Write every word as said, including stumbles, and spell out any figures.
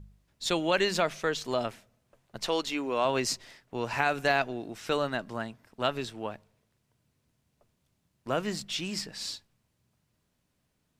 So what is our first love? I told you we'll always, we'll have that, we'll, we'll fill in that blank. Love is what? Love is Jesus.